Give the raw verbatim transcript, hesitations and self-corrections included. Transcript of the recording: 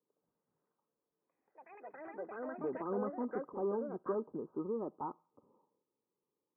Le Parlement semble croyant que l'école qui ne s'ouvrirait pas